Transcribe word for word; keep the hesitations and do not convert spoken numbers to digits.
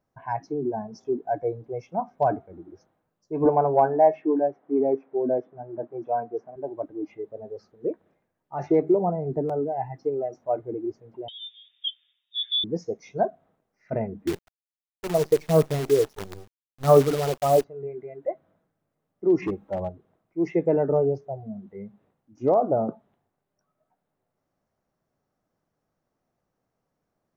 Hatching glance to at inclination of forty five degrees. So ఇప్పుడు మనం one dash two dash three dash four dash అందరినీ join చేసామంటే ఒక particular shape అనేది వస్తుంది. ఆ షేప్లో మనం ఇంటర్నల్గా hatching glance forty five degrees incline sectional front view. మన సెక్షనల్ ఫ్రంట్ వ్యూ వచ్చింది. నా ఇప్పుడు మనకు కావాల్సింది ఏంటి అంటే ట్రూ షేప్ కావాలి. ట్రూ షేప్ ఎలా డ్రా చేస్తాము అంటే డ్రా ద